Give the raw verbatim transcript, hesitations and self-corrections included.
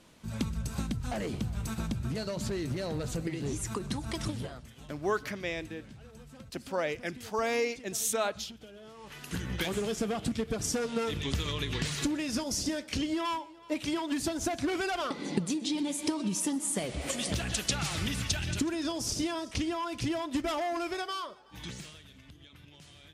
Allez, viens danser, viens, on va s'amuser. Le Disco Tour quatre-vingts. And we're commanded to pray, and pray in such. On devrait savoir toutes les personnes, tous les anciens clients et clients du Sunset, levez la main. D J Nestor du Sunset. Tous les anciens clients et clientes du Baron, levez la main.